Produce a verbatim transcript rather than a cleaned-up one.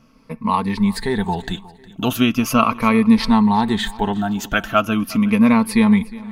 mládežníckej revolty. Dozviete sa, aká je dnešná mládež v porovnaní s predchádzajúcimi generáciami.